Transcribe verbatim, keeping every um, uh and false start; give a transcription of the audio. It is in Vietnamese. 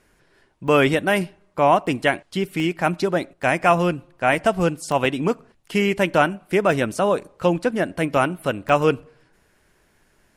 Bởi hiện nay có tình trạng chi phí khám chữa bệnh cái cao hơn, cái thấp hơn so với định mức, khi thanh toán phía bảo hiểm xã hội không chấp nhận thanh toán phần cao hơn.